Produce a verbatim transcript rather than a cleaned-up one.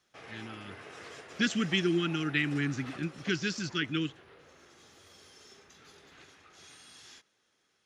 And uh, this would be the one Notre Dame wins, because this is like no.